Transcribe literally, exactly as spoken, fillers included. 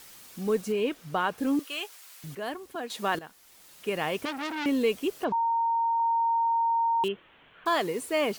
مجھے bath room کے گرم فرش والا کرائے کا گھر ملنے کی خالص عیش